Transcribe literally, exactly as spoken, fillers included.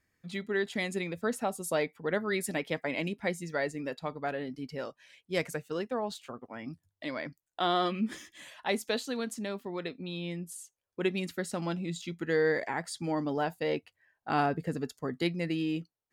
Jupiter transiting the first house is like, for whatever reason, I can't find any Pisces rising that talk about it in detail. Yeah, because I feel like they're all struggling. Anyway, um, I especially want to know for what it means, what it means for someone whose Jupiter acts more malefic uh, because of its poor dignity.